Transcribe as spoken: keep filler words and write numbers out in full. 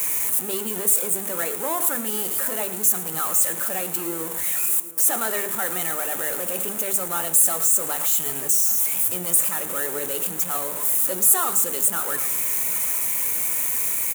maybe this isn't the right role for me. Could I do something else, or could I do some other department or whatever? Like, I think there's a lot of self-selection in this in this category where they can tell themselves that it's not working.